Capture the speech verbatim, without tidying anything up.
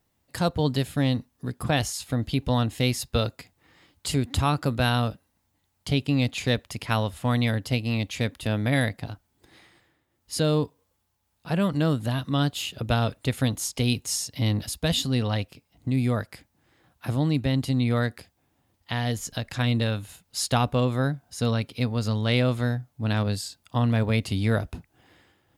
a couple different requests from people on Facebook to talk about taking a trip to California or taking a trip to America. So I don't know that much about different states, and especially like New York. I've only been to New York as a kind of stopover. So like it was a layover when I was on my way to Europe.